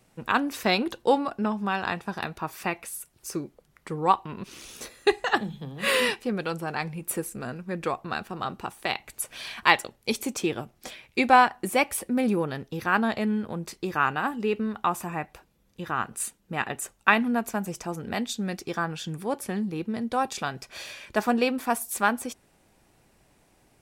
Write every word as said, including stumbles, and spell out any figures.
anfängt, um nochmal einfach ein paar Facts zu droppen. mhm. Wir mit unseren Anglizismen, wir droppen einfach mal ein paar Facts. Also, ich zitiere. Über sechs Millionen IranerInnen und Iraner leben außerhalb Irans. Mehr als hundertzwanzigtausend Menschen mit iranischen Wurzeln leben in Deutschland. Davon leben fast zwanzig